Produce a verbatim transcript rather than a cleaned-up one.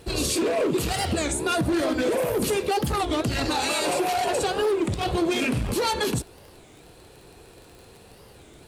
Get that sniper on this. Stick your tongue up in my ass. I know who you fucking with. Run the